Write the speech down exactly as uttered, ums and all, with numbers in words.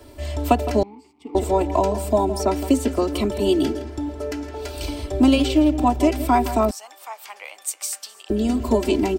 Fourth post, to avoid all forms of physical campaigning. Malaysia reported five thousand five hundred sixteen new COVID nineteen